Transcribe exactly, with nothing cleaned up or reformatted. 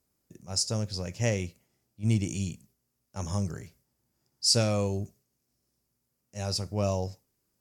my stomach is like, hey, you need to eat. I'm hungry. So, and I was like, well,